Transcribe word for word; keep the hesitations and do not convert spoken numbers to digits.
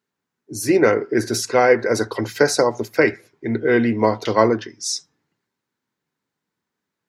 Zeno is described as a confessor of the faith in early martyrologies.